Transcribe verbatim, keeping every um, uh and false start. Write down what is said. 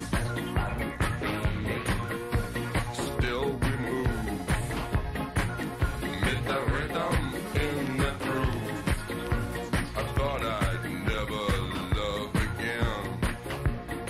Still we move, with the rhythm in the groove. I thought I'd never love again.